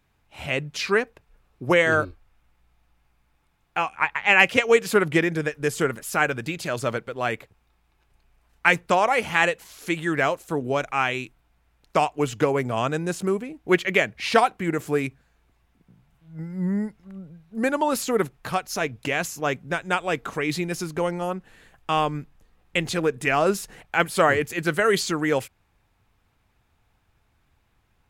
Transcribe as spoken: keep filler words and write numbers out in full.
head trip where, mm. uh, I, and I can't wait to sort of get into the, this sort of side of the details of it, but like, I thought I had it figured out for what I thought was going on in this movie, which again, shot beautifully, m- minimalist sort of cuts, I guess, like not, not like craziness is going on, um, until it does. I'm sorry. It's, it's a very surreal